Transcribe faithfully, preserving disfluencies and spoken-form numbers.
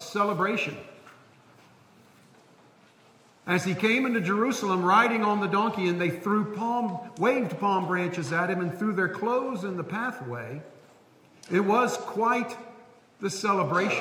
celebration. As he came into Jerusalem riding on the donkey, and they threw palm, waved palm branches at him and threw their clothes in the pathway, it was quite the celebration.